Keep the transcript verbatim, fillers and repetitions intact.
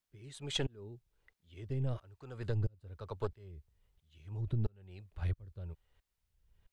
Space మిషన్లో ఏదైనా అనుకున్న విధంగా జరగకపోతే ఏమవుతుందోనని భయపడతాను.